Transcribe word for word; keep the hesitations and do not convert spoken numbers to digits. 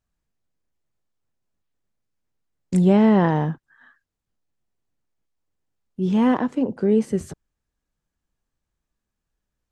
Yeah. Yeah, I think Greece is